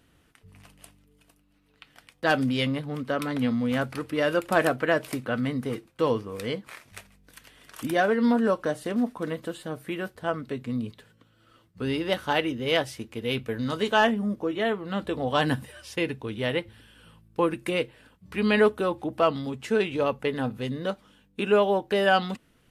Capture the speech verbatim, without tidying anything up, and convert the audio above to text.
También es un tamaño muy apropiado para prácticamente todo, ¿eh? Y ya veremos lo que hacemos con estos zafiros tan pequeñitos. Podéis dejar ideas si queréis, pero no digáis un collar, no tengo ganas de hacer collares, porque primero que ocupan mucho y yo apenas vendo, y luego queda mucho.